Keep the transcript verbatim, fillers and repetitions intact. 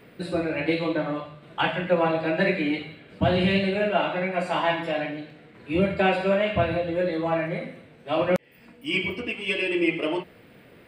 రెడీగా ఉంటానో అటువంటి వాళ్ళకందరికీ పదిహేను వేలు అదనంగా సహాయం చేయాలని, యూనిట్ కాస్ట్లోనే పదిహేను వేలు ఇవ్వాలని గవర్నమెంట్. ఈ పుత్తుటికి ఇయ్యలేని మీ ప్రభుత్వం